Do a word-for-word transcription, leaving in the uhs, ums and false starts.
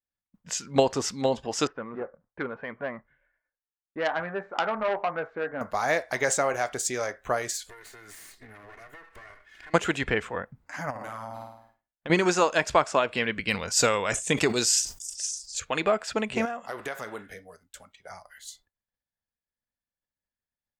multiple multiple systems yep. doing the same thing. Yeah, I mean, this. I don't know if I'm necessarily going to buy it. I guess I would have to see like price versus you know whatever. But how much would you pay for it? I don't know. I mean, it was an Xbox Live game to begin with, so I think it was twenty bucks when it came yeah, out. I would definitely wouldn't pay more than twenty dollars.